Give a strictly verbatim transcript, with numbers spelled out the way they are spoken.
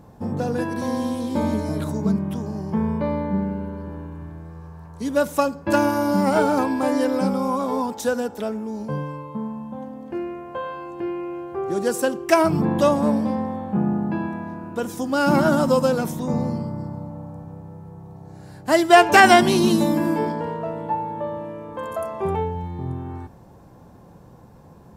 de alegría y juventud, y ves fantasmas y en la noche de trasluz, y oyes el canto perfumado del azul. ¡Ay, vete de mí!